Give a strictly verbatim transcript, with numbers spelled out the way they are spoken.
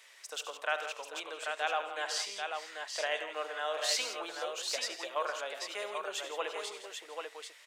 estos contratos con estos Windows contratos y tal, aún así, tal, aún así traer un ordenador traer sin un Windows, ordenador que así te ahorras la licencia de Windows y luego le puedes